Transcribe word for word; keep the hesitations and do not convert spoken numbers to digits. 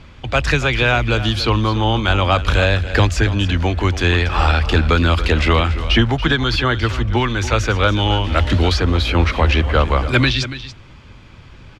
Pas très agréable à vivre sur le moment, mais alors après, quand c'est venu du bon côté, ah, quel bonheur, quelle joie. J'ai eu beaucoup d'émotions avec le football, mais ça, c'est vraiment la plus grosse émotion que je crois que j'ai pu avoir. La magie.